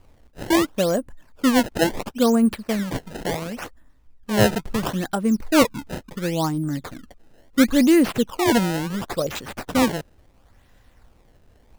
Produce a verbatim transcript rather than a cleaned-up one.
Sir Philip, who was just going to furnish the stores, was a person of importance to the wine merchant, who produced accordingly his choicest treasures.